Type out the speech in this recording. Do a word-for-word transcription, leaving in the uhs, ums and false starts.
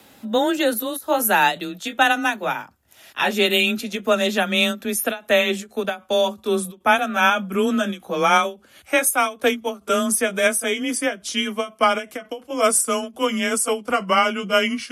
Bom Jesus Rosário, de Paranaguá. A gerente de Planejamento Estratégico da Portos do Paraná, Bruna Nicolau, ressalta a importância dessa iniciativa para que a população conheça o trabalho da instituição.